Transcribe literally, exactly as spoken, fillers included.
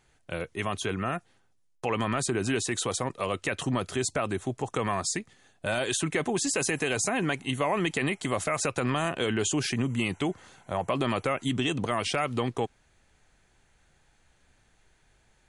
euh, éventuellement. Pour le moment, cela dit, le C X soixante aura quatre roues motrices par défaut pour commencer. Euh, sous le capot aussi, c'est assez intéressant. Il va y avoir une mécanique qui va faire certainement euh, le saut chez nous bientôt. Euh, on parle d'un moteur hybride branchable, donc